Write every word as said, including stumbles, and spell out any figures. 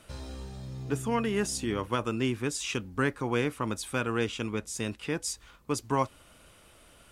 The thorny issue of whether Nevis should break away from its federation with Saint Kitts was brought